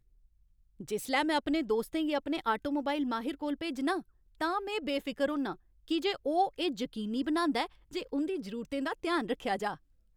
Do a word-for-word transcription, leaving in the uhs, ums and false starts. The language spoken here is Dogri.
जिसलै में अपने दोस्तें गी अपने आटोमोबाइल माहिर कोल भेजना आं तां में बेफिकर होन्नां की जे ओह् एह् जकीनी बनांदा ऐ जे उं'दी जरूरतें दा ध्यान रक्खेआ जाऽ।